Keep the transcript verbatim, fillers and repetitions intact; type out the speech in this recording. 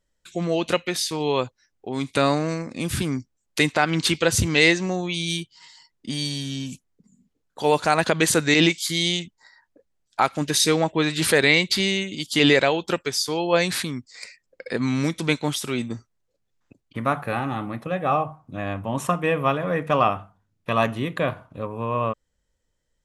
como outra pessoa, ou então, enfim, tentar mentir para si mesmo e, e colocar na cabeça dele que aconteceu uma coisa diferente e que ele era outra pessoa, enfim, é muito bem construído. Que bacana, muito legal. É bom saber, valeu aí pela, pela dica. Eu vou